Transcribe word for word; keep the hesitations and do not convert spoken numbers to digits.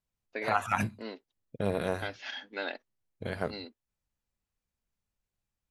สักอย่างหาสารอืมเออเออหานั่นแหละนะครับอืม